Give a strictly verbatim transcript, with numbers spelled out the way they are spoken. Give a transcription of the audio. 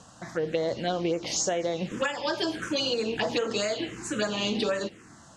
for a bit, and that'll be exciting. When once it's clean, I feel good, so then I enjoy the